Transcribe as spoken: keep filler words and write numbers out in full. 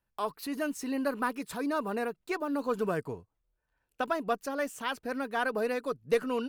Oxygen cylinder बाँकी छैन भनेर के भन्न खोज्नुभएको? तपाईँ बच्चालाई सास फेर्न गाह्रो भइरहेको देख्नुहुन्न?